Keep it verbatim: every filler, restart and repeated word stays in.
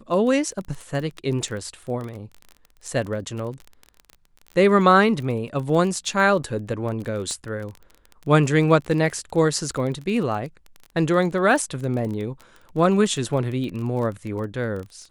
"Always a pathetic interest for me," said Reginald. "They remind me of one's childhood that one goes through, wondering what the next course is going to be like, and during the rest of the menu, one wishes one had eaten more of the hors d'oeuvres."